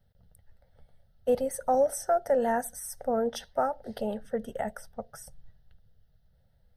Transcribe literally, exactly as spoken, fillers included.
It is also the last SpongeBob game for the Xbox.